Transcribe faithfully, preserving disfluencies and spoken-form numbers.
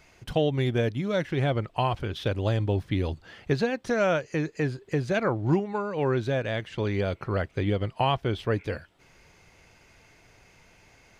told me that you actually have an office at Lambeau Field. Is that uh, is, is is that a rumor, or is that actually uh, correct that you have an office right there?